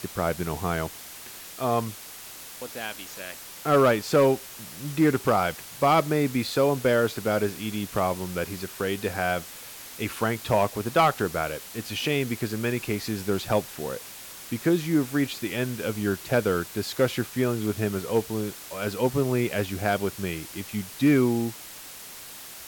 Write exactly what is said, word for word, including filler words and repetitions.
deprived in Ohio. Um, What's Abby say? All right, so, dear deprived, Bob may be so embarrassed about his E D problem that he's afraid to have a frank talk with a doctor about it. It's a shame because in many cases there's help for it. Because you have reached the end of your tether, discuss your feelings with him as openly as openly as you have with me. If you do,